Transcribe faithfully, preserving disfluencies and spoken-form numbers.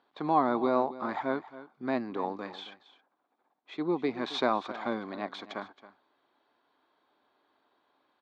Tomorrow will, I hope, mend all this. She will be herself at home in Exeter.